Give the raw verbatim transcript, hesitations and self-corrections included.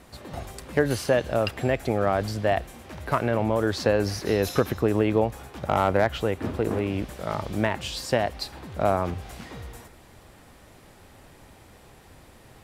Here's a set of connecting rods that Continental Motors says is perfectly legal. Uh, they're actually a completely uh, matched set. Um,